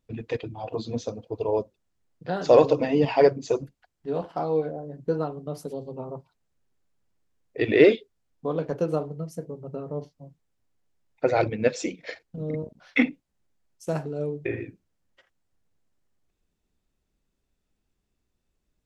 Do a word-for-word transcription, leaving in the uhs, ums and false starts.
اللي بتاكل مع الرز مثلا الخضروات. لا دي سلطه، ما هي حاجه بنسبة. دي واضحة أوي، يعني هتزعل من نفسك لما تعرفها. الايه؟ بقول لك هتزعل من نفسك لما تعرفها. ازعل من نفسي؟ آه، سهلة أوي. إيه،